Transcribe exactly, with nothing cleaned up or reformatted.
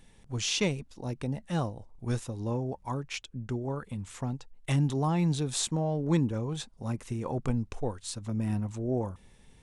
was shaped like an L with a low arched door in front and lines of small windows like the open ports of a man of war.